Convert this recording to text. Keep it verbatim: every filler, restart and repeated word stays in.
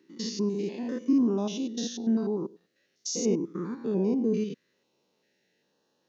Estudi etnològics és conegut, sent probablement d'origen